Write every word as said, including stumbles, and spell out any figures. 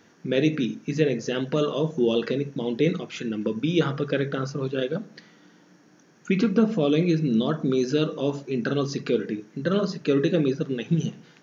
मेरिपी is an example of volcanic mountain, option number B यहाँ पर correct answer हो जाएगा। Which of the following is not measure of internal security, internal security का major नहीं है।